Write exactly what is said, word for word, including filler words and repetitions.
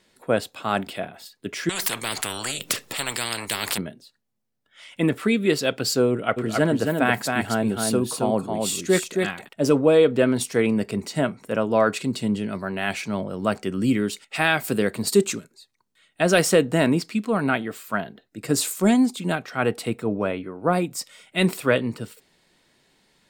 Quest podcast, the truth about the leaked Pentagon documents. In the previous episode, I presented, I presented the, facts the facts behind, behind the so-called, so-called Restrict, Restrict Act as a way of demonstrating the contempt that a large contingent of our national elected leaders have for their constituents. As I said then, these people are not your friend, because friends do not try to take away your rights and threaten to...